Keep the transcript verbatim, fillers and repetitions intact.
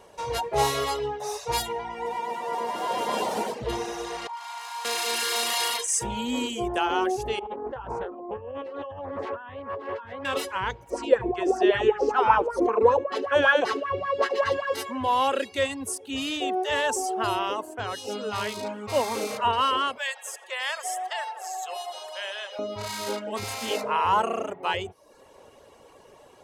Sieh, da steht das Symbol einer Aktiengesellschaftsgruppe. Morgens gibt es Haferklein und abends Gerstensuppe. Und die Arbeit